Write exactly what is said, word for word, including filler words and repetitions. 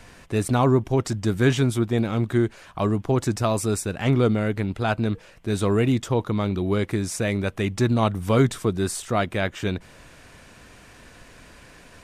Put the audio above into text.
There's now reported divisions within AMCU. Our reporter tells us that Anglo American Platinum, there's already talk among the workers saying that they did not vote for this strike action.